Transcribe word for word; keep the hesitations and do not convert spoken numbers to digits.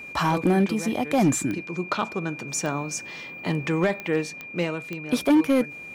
Partnern, die sie ergänzen. Ich denke,